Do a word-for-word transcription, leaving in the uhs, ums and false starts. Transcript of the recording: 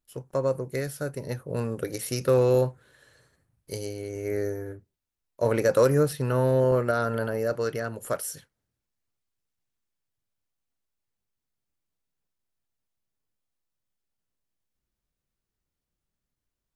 sus papas duquesas, tiene- es un requisito eh, obligatorio, si no la, la Navidad podría mufarse.